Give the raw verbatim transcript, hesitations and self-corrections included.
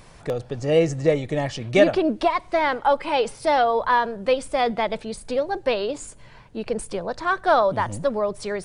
goes, but today's the day you can actually get them. You can get them. Okay, so um, they said that if you steal a base, you can steal a taco. That's mm-hmm. the World Series